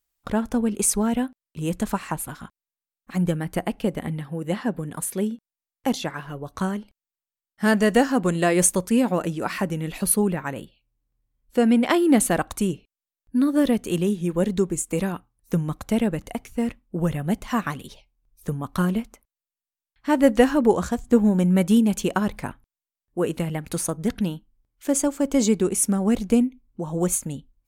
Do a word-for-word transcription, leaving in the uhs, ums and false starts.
راطوا الإسوارة ليتفحصها. عندما تأكد أنه ذهب أصلي أرجعها وقال: هذا ذهب لا يستطيع أي أحد الحصول عليه، فمن أين سرقتيه؟ نظرت إليه ورد بازدراء، ثم اقتربت أكثر ورمتها عليه، ثم قالت: هذا الذهب أخذته من مدينة آركا، وإذا لم تصدقني فسوف تجد اسم ورد وهو اسمي،